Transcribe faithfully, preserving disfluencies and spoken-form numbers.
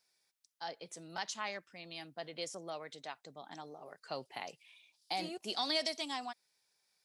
Uh, it's a much higher premium, but it is a lower deductible and a lower copay. And you- the only other thing I want